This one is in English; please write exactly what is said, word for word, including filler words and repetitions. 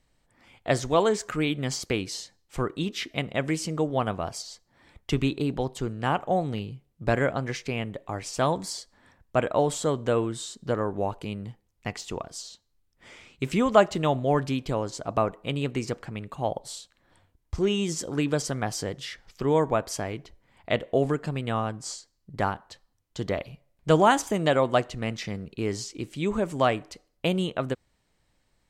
as well as creating a space for each and every single one of us to be able to not only better understand ourselves, but also those that are walking next to us. If you would like to know more details about any of these upcoming calls, please leave us a message through our website at overcoming odds dot today. The last thing that I would like to mention is if you have liked any of the